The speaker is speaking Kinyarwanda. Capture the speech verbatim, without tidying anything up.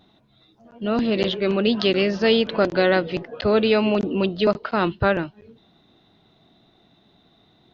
noherejwe muri gereza yitwaga La Victoria yo mu Mujyi wa Kampala